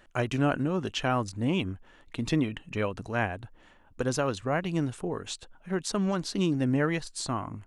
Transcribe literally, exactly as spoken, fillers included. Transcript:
"I do not know the child's name," continued Gerald the Glad, "but as I was riding in the forest I heard some one singing the merriest song.